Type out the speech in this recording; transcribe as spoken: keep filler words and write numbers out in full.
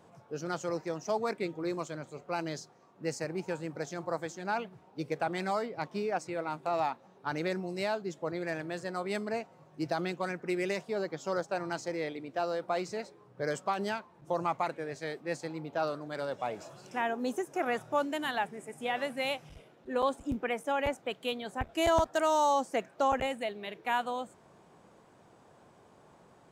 Es una solución software que incluimos en nuestros planes de servicios de impresión profesional y que también hoy aquí ha sido lanzada a nivel mundial, disponible en el mes de noviembre y también con el privilegio de que solo está en una serie limitado de países, pero España forma parte de ese, de ese limitado número de países. Claro, me dices que responden a las necesidades de los impresores pequeños. ¿A qué otros sectores del mercado